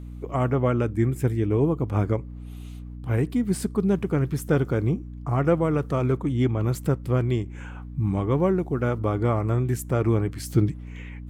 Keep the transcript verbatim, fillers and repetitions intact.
ఆడవాళ్ల దినచర్యలో ఒక భాగం. పైకి విసుక్కున్నట్టు కనిపిస్తారు, కానీ ఆడవాళ్ల తాలూకు ఈ మనస్తత్వాన్ని మగవాళ్ళు కూడా బాగా ఆనందిస్తారు అనిపిస్తుంది.